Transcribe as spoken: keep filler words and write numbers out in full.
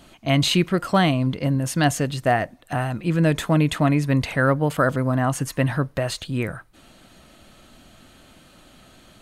And she proclaimed in this message that um, even though twenty twenty has been terrible for everyone else, it's been her best year.